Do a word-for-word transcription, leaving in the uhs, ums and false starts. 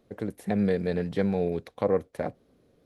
شكل تنام من الجيم وتقرر